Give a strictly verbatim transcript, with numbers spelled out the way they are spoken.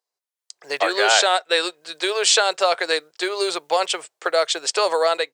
They do Our lose guy. Sean. They do lose Sean Tucker. They do lose a bunch of production. They still have Aronde